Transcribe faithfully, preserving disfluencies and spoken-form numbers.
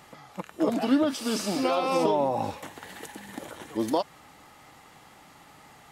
Oben drüber geschmissen. No. Ja, so. Was macht?